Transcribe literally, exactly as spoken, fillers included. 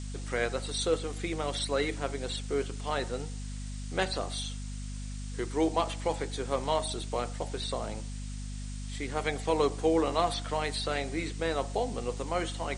the prayer that a certain female slave having a spirit of python met us, who brought much profit to her masters by prophesying. She, having followed Paul and us, cried, saying, These men are bondmen of the Most High